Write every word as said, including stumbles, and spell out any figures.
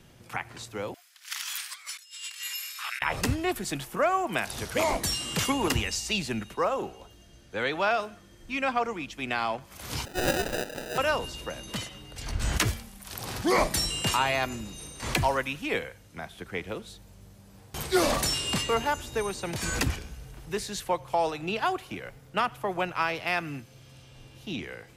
Practice throw. Magnificent throw, Master Cricket. Truly a seasoned pro. Very well. You know how to reach me now. What else, friend? I am already here, Master Kratos. Perhaps there was some confusion. This is for calling me out here, not for when I am here.